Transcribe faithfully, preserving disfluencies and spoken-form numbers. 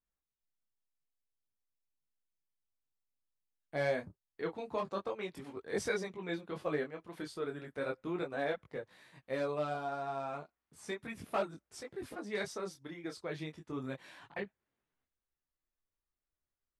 É, eu concordo totalmente. Esse exemplo mesmo que eu falei, a minha professora de literatura na época, ela sempre, faz, sempre fazia essas brigas com a gente e tudo, né? Aí